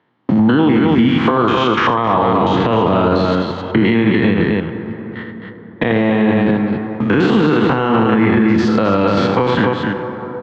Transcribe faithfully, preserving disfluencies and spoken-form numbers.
Really, the first trials tell us in, and this is a time when it is uh, supposed to